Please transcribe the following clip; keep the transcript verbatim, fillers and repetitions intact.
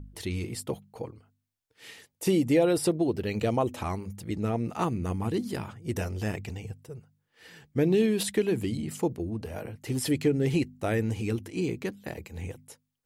tre i Stockholm. Tidigare så bodde det en gammal tant vid namn Anna-Maria i den lägenheten. Men nu skulle vi få bo där tills vi kunde hitta en helt egen lägenhet.